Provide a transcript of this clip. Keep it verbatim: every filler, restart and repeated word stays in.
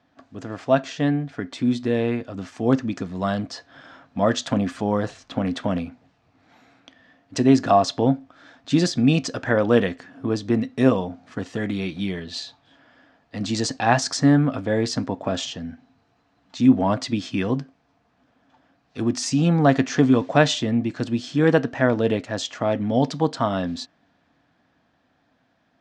with a reflection for Tuesday of the fourth week of Lent, March twenty-fourth, twenty twenty. In today's Gospel, Jesus meets a paralytic who has been ill for thirty-eight years, and Jesus asks him a very simple question. Do you want to be healed? It would seem like a trivial question because we hear that the paralytic has tried multiple times